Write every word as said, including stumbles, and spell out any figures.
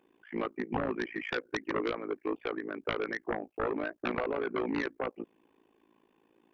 aproximativ nouăzeci și șapte kilograme de produse alimentare neconforme, în valoare de o mie patru sute